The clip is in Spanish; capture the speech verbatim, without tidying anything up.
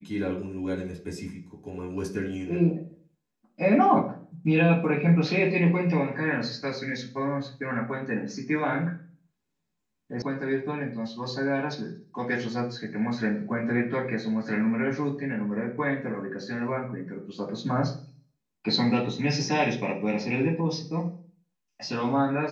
que ir a algún lugar en específico, como en Western Union. Eh, eh, no, mira, por ejemplo, si ella tiene cuenta bancaria en los Estados Unidos, supongamos que tiene una cuenta en el Citibank, es cuenta virtual, entonces vos agarras, copias los datos que te muestra en tu cuenta virtual, que eso muestra el número de routing, el número de cuenta, la ubicación del banco y entre otros datos más, que son datos necesarios para poder hacer el depósito. Se lo mandas